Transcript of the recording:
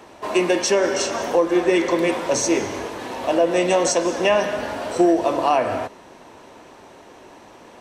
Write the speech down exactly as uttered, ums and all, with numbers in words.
in the church or do they commit a sin? Alam niyo ang sagot niya, who am I?